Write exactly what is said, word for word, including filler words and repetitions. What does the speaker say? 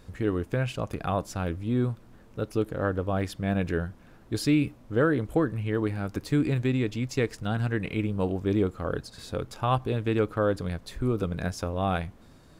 Computer, we finished off the outside view. Let's look at our device manager. You'll see, very important here, we have the two NVIDIA G T X nine eighty mobile video cards. So top end video cards, and we have two of them in S L I.